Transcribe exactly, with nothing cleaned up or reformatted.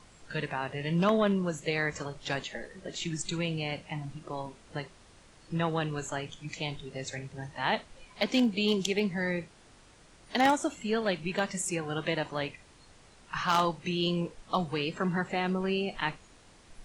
good about it, and no one was there to like judge her. Like she was doing it, and then people like no one was like, you can't do this or anything like that. I think being giving her, and I also feel like we got to see a little bit of like how being away from her family act,